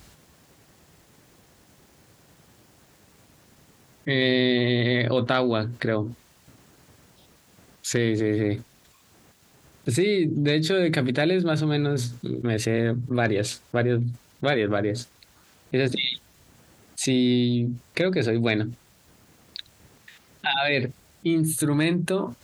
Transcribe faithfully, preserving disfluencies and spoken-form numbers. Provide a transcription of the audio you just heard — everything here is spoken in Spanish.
Eh, Ottawa, creo. Sí, sí, sí. Sí, de hecho, de capitales más o menos me sé varias, varias, varias, varias. Es así, sí, creo que soy bueno. A ver, instrumento.